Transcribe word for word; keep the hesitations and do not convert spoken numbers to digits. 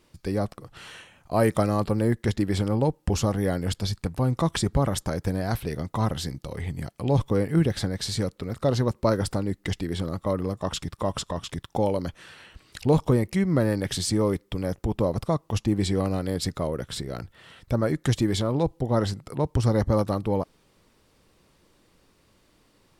sitten jatko aikanaan tuonne ykkösdivisionin loppusarjaan, josta sitten vain kaksi parasta etenee F-liigan karsintoihin, ja lohkojen yhdeksänneksi sijoittuneet karsivat paikastaan ykkösdivisionan kaudella kaksikymmentäkaksi kaksikymmentäkolme. Lohkojen kymmenenneksi sijoittuneet putoavat kakkosdivisioonaan ensi kaudeksiaan. Tämä ykkösdivisionan loppusarja pelataan tuolla